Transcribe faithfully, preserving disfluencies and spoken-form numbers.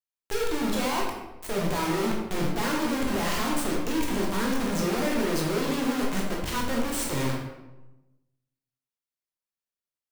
Jack said Donnie, and bounded into the house and into the arms of his mother, who was waiting him at the top of the stairs.